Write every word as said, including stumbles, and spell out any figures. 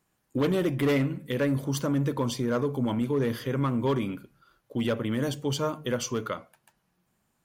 Werner Green era injustamente considerado como amigo de Hermann Göring, cuya primera esposa era sueca.